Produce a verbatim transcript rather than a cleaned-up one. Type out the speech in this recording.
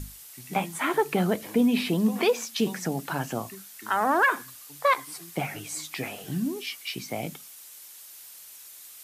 Let's have a go at finishing this jigsaw puzzle. That's very strange, she said.